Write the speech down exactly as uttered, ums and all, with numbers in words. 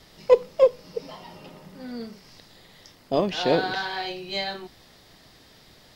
Oh, shoot. I am